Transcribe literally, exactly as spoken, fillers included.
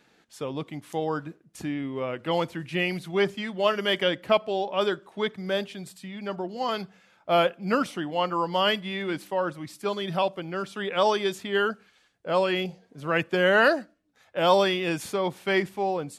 So looking forward to uh, going through James with you. Wanted to make a couple other quick mentions to you. Number one, uh, nursery. Wanted to remind you, as far as we still need help in nursery, Ellie is here. Ellie is right there. Ellie is so faithful and